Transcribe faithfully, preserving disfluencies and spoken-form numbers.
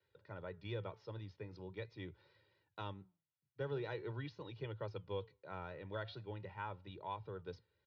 kind of idea about some of these things we'll get to. Um, Beverly, I recently came across a book, uh, and we're actually going to have the author of this